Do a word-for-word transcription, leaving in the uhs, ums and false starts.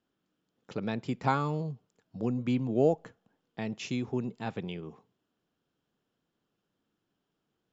Clementi Town, Moonbeam Walk and Chee Hoon Avenue.